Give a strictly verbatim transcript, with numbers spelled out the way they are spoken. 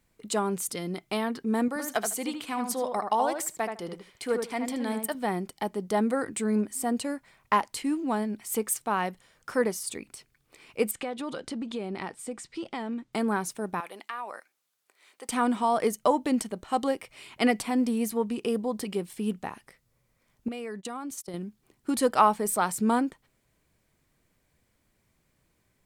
Johnston, and members of City Council are all expected to attend tonight's event at the Denver Dream Center at two one six five Curtis Street. It's scheduled to begin at six p.m. and last for about an hour. The town hall is open to the public, and attendees will be able to give feedback. Mayor Johnston, who took office last month,